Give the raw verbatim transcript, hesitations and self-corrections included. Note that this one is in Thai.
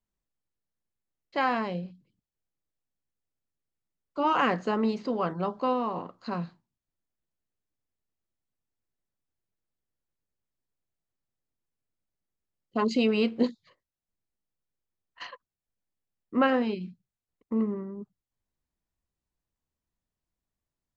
ใช่ก็อาจจะมีส่วนแล้วก็ค่ะทั้งชีวิตไม่อืม